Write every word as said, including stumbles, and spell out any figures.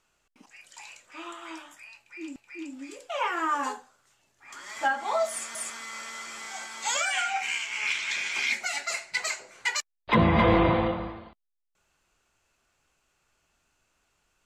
Yeah. Bubbles?